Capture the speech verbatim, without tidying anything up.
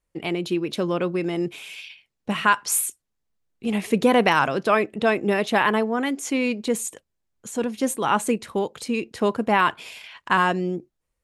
energy, which a lot of women perhaps, you know, forget about or don't don't nurture. And I wanted to just sort of just lastly talk to talk about um